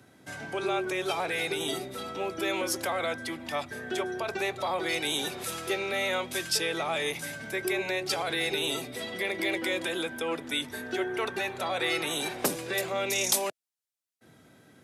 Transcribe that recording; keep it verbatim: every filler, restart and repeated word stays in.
बुलां ते लारे नी मुँह ते मस्कारा झूठा जो पर्दे पावे नी किन्ने आ पिछे लाए ते किन्ने चारे नी गिन गिन के दिल तोड़ती जो टुटदे तारे नी रेहानी हो